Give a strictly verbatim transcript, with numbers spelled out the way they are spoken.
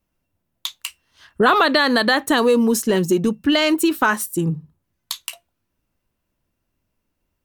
Ramadan na that time wey Muslims dey do plenty fasting.